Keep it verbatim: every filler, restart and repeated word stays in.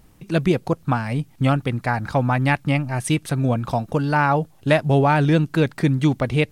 ระเบียบกฎหมายย้อนเป็นการเข้ามายัดแย้งอาชีพสงวนของคนลาวและบ่ว่าเรื่องเกิดขึ้นอยู่ประเทศ